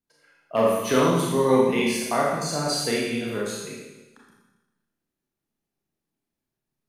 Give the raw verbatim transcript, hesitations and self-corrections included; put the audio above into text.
of Jonesboro-based Arkansas State University.